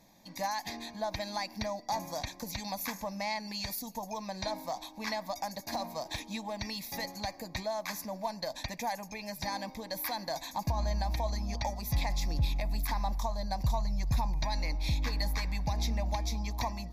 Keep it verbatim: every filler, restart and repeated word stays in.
got loving like no other, cause you my Superman, me your Superwoman lover. We never undercover, you and me fit like a glove. It's no wonder they try to bring us down and put us under. I'm falling, I'm falling, you always catch me. Every time I'm calling, I'm calling, you come running. Haters, they be watching and watching, you call me